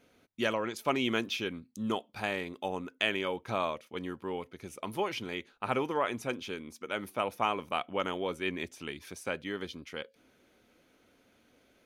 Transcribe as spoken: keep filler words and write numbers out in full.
Yeah, Lauren, it's funny you mention not paying on any old card when you're abroad, because unfortunately I had all the right intentions, but then fell foul of that when I was in Italy for said Eurovision trip.